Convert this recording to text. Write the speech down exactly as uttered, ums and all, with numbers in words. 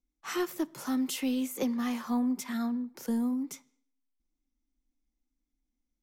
Have the plum trees in my hometown bloomed?